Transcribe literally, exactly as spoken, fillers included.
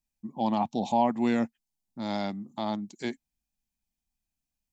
on Apple hardware, um, and it